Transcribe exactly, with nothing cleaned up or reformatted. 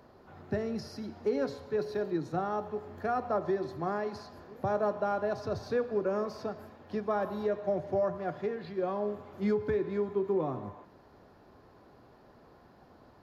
tem se especializado cada vez mais para dar essa segurança que varia conforme a região e o período do ano.